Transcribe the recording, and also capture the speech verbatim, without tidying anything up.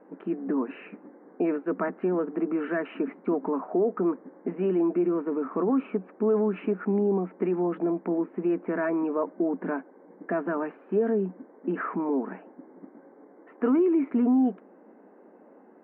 Кит дождь, и в запотелых дребезжащих стеклах окон зелень березовых рощиц, плывущих мимо в тревожном полусвете раннего утра, казалась серой и хмурой. Струились линейки